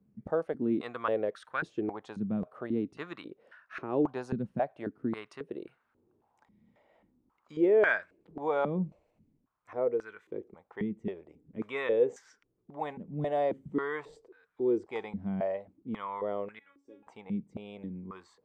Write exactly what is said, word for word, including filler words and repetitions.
perfectly into my next question, which is about creativity. How does it affect your creativity? Yeah, well, how does it affect my creativity? I guess when when I first was getting high, you know, around you know, seventeen, eighteen, and was